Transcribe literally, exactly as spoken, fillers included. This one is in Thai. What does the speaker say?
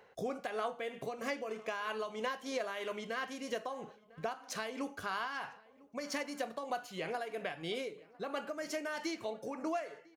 คุณแต่เราเป็นคนให้บริการเรามีหน้าที่อะไรเรามีหน้าที่ที่จะต้องรับใช้ลูกค้าไม่ใช่ที่จะต้องมาเถียงอะไรกันแบบนี้แล้วมันก็ไม่ใช่หน้าที่ของคุณด้วย